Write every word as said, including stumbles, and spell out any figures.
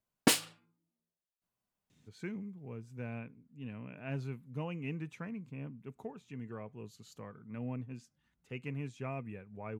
assumed was that, you know, as of going into training camp, of course Jimmy Garoppolo is the starter. No one has taken his job yet. Why